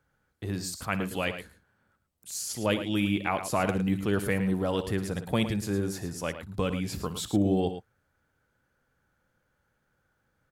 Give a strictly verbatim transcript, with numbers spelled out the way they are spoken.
his kind of like slightly outside of the nuclear family relatives and acquaintances, his like buddies from school.